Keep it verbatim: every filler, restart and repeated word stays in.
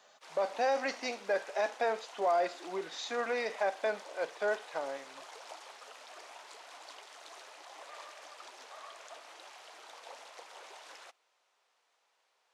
But everything that happens twice will surely happen a third time.